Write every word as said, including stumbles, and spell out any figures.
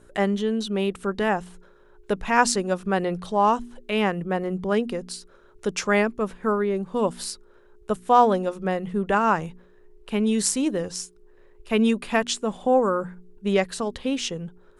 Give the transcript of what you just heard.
engines made for death, the passing of men in cloth and men in blankets, the tramp of hurrying hoofs, the falling of men who die. Can you see this? Can you catch the horror, the exultation,